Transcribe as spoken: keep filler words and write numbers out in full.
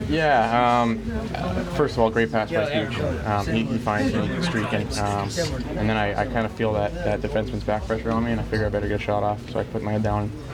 Yeah, um, first of all, great pass by Huge. Um, he, he finds me streaking, um, and then I, I kind of feel that, that defenseman's back pressure on me, and I figure I better get a shot off, so I put my head down